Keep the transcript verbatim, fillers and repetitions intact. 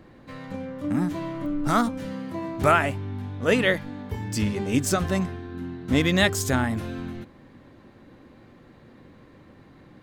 Huh? Huh? Bye. Later. Do you need something? Maybe next time.